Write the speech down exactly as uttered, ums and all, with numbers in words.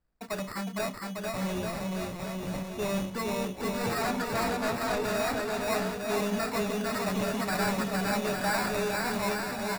por ejemplo,